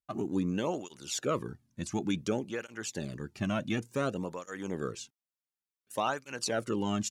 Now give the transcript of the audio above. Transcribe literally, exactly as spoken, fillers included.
Not what we know we'll discover. It's what we don't yet understand or cannot yet fathom about our universe. Five minutes after launch,